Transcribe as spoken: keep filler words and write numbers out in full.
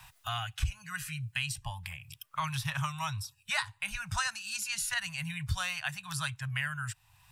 uh, Ken Griffey baseball game. Oh, and just hit home runs. Yeah, and he would play on the easiest setting, and he would play, I think it was like the Mariners